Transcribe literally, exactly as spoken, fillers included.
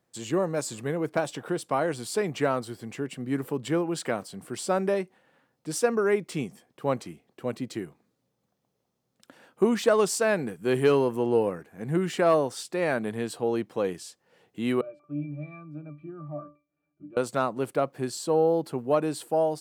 This is your Message Minute with Pastor Chris Byers of Saint John's Lutheran Church in beautiful Gillett, Wisconsin for Sunday, December eighteenth, twenty twenty-two. Who shall ascend the hill of the Lord, and who shall stand in his holy place? He who has clean hands and a pure heart, who does not lift up his soul to what is false,